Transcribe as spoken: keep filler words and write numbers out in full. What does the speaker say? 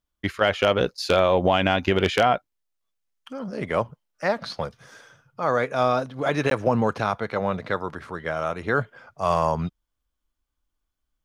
refresh of it. So why not give it a shot? Oh, there you go. Excellent. All right. Uh, I did have one more topic I wanted to cover before we got out of here. Um,